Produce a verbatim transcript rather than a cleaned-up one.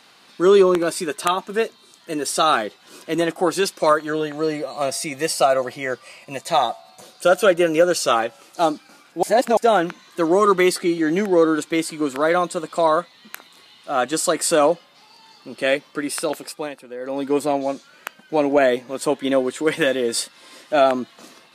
Really only going to see the top of it and the side. And then, of course, this part, you're really, really going to see this side over here in the top. So that's what I did on the other side. Um, once that's done, the rotor basically, your new rotor just basically goes right onto the car, uh, just like so. Okay, pretty self-explanatory there. It only goes on one, one way. Let's hope you know which way that is. Um,